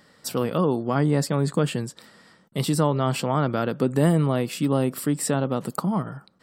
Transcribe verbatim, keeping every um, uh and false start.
for like, oh, why are you asking all these questions? And she's all nonchalant about it. But then like she like freaks out about the car.